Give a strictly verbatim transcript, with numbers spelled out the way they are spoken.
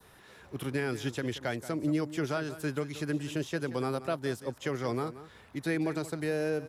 utrudniając życie mieszkańcom i nie obciążając tej drogi siedemdziesiąt siedem, bo ona naprawdę jest obciążona i tutaj można sobie